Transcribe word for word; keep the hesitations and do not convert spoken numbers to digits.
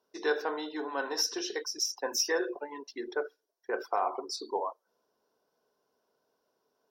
sie der Familie humanistisch-existenziell orientierter Verfahren zugeordnet.